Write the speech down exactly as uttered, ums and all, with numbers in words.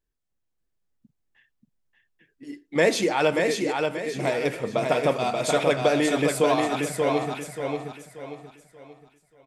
ماشي على فكره ماشي على فكره ما افهم بقى، طب اشرح لك بقى ليه ليه السرعه احسن حاجه ممكن.